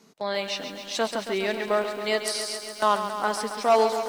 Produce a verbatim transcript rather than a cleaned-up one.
Explanation. Just as the universe needs none as it travels